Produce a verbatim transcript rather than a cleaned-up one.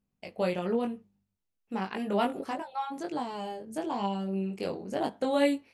tại quầy đó luôn. Mà ăn đồ ăn cũng khá là ngon, rất là rất là, kiểu, rất là tươi.